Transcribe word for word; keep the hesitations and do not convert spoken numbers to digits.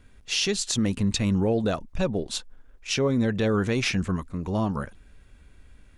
Schists may contain rolled-out pebbles, showing their derivation from a conglomerate.